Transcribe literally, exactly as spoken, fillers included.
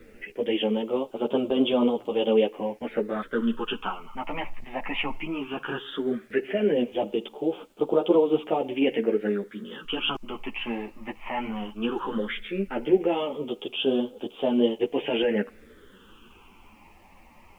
podejrzanego, a zatem będzie on odpowiadał jako osoba w pełni poczytalna. Natomiast w zakresie opinii z zakresu wyceny zabytków prokuratura uzyskała dwie tego rodzaju opinie. Pierwsza dotyczy wyceny nieruchomości, a druga dotyczy wyceny wyposażenia.